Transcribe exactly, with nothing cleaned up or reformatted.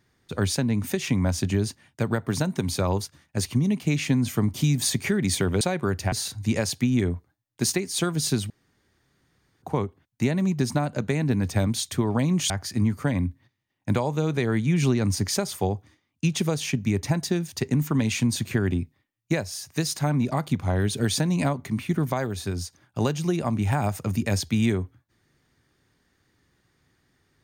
are sending phishing messages that represent themselves as communications from Kyiv's security service cyber attacks, the S B U. The state services, quote, "The enemy does not abandon attempts to arrange attacks in Ukraine, and although they are usually unsuccessful, each of us should be attentive to information security. Yes, this time the occupiers are sending out computer viruses, allegedly on behalf of the S B U.